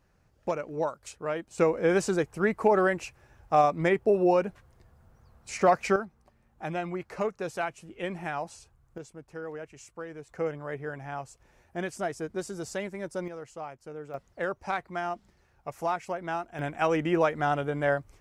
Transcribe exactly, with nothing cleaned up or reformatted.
but it works, right? So this is a three quarter inch uh, maple wood structure. And then we coat this actually in-house, this material. We actually spray this coating right here in-house. And it's nice. This is the same thing that's on the other side. So there's a air pack mount, a flashlight mount, and an L E D light mounted in there.